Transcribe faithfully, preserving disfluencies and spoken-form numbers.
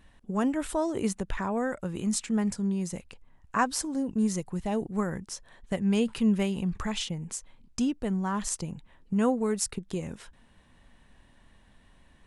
Wonderful is the power of instrumental music, absolute music without words that may convey impressions, deep and lasting, no words could give.